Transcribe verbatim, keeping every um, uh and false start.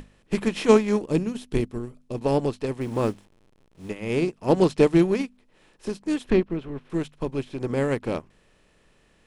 He could show you a newspaper of almost every month, nay, almost every week, since newspapers were first published in America.